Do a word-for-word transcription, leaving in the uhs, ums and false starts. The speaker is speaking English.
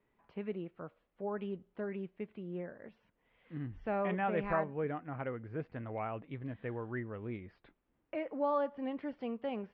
activity for forty, thirty, fifty years. Mm. So and now they, they probably don't know how to exist in the wild, even if they were re-released. It, well, it's an interesting thing.